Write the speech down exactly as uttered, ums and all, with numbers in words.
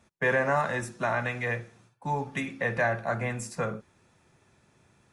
Pirena is planning a coup d'etat against her.